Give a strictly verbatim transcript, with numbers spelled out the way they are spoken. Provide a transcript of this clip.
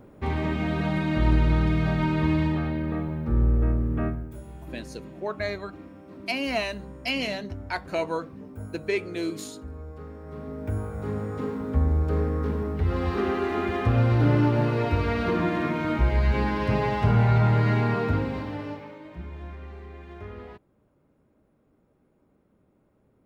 Offensive coordinator, and and I cover the big news.